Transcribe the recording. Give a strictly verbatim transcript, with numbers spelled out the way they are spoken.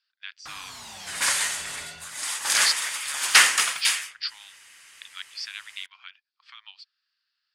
That's uh, patrol in, like you said, every neighborhood for the most.